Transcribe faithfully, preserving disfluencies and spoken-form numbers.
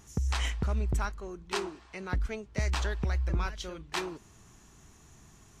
Call me Taco Dude, and I crank that jerk like the Macho Dude.